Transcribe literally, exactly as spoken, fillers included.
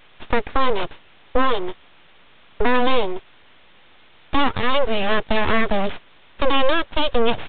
for Planet one. Berlin. How angry at their elders, and are not taking it